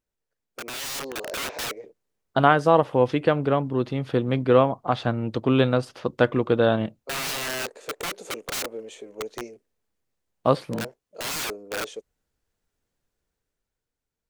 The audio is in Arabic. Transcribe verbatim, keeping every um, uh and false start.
يلا اي حاجة. انا عايز اعرف هو في كام جرام بروتين في المية جرام عشان كل الناس تف- تاكله كده يعني. آه، فكرته في الكارب مش في البروتين. اصلا. اه اه الشوك-